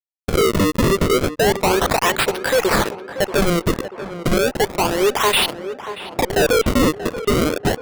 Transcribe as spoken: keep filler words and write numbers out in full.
Advice to acts of courtesy, ability, need, value, passion.